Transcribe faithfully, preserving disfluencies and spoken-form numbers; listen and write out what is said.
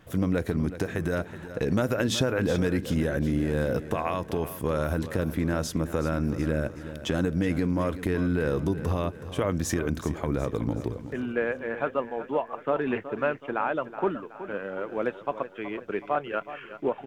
في المملكة المتحدة. ماذا عن الشارع الأمريكي؟ يعني التعاطف، هل كان في ناس مثلا إلى جانب ميغان ماركل ضدها؟ شو عم بيصير عندكم حول هذا الموضوع؟ هذا الموضوع أثار الاهتمام في العالم كله وليس فقط في بريطانيا،